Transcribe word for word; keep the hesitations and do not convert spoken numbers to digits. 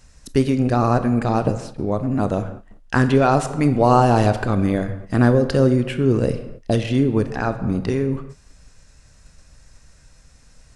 speaking God and Goddess to one another. And you ask me why I have come here, and I will tell you truly, as you would have me do.